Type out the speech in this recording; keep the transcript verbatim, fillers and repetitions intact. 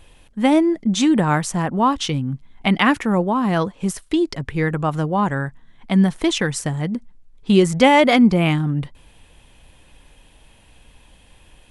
Then Judar sat watching, and after a while his feet appeared above the water, and the fisher said, "He is dead and damned."